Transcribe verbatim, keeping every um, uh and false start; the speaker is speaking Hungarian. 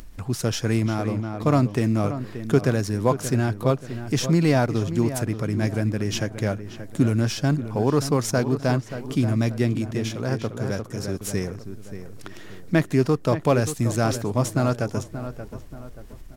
húszas rémálom, karanténnal, kötelező vakcinákkal és milliárdos gyógyszeripari megrendelésekkel, különösen, ha Oroszország után Kína meggyengítése lehet a következő cél. Megtiltotta a palesztin zászló használatát az